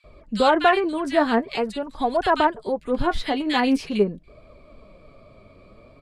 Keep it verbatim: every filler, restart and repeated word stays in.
দরবারে নূরজাহান একজন ক্ষমতাবান ও প্রভাবশালী নারী ছিলেন।